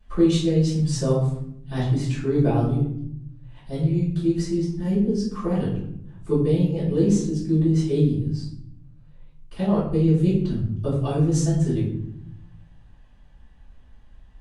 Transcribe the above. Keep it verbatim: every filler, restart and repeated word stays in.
appreciates himself at his true value, and who gives his neighbours credit for being at least as good as he is, cannot be a victim of oversensitive